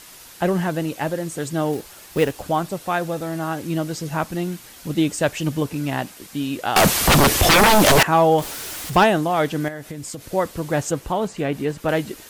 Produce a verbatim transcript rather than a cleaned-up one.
I don't have any evidence. There's no way to quantify whether or not, you know, this is happening, with the exception of looking at the uh, reporting and how, by and large, Americans support progressive policy ideas. But I,